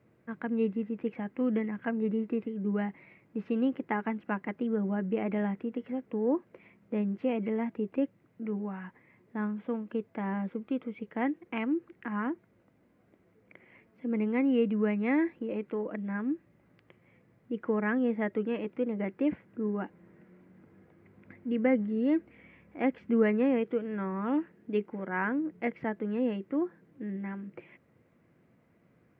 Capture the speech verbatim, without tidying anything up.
akan menjadi titik satu dan akan menjadi titik dua. Di sini kita akan sepakati bahwa B adalah titik satu dan C adalah titik dua. Langsung kita substitusikan M A sama dengan Y dua nya yaitu enam dikurang Y satu nya yaitu negatif dua. Dibagi X dua nya yaitu nol dikurang X satu nya yaitu enam.